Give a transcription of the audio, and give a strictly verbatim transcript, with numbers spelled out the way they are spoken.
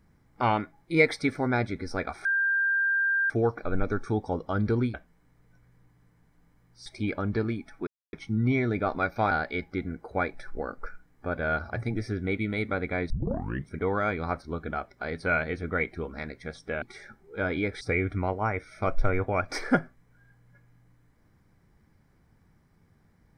Um, E X T four Magic is like a fork of another tool called Undelete. T Undelete, which nearly got my file. It didn't quite work. But uh, I think this is maybe made by the guys Fedora. You'll have to look it up. Uh, it's a it's a great tool, man. It just uh, uh, E X saved my life. I'll tell you what.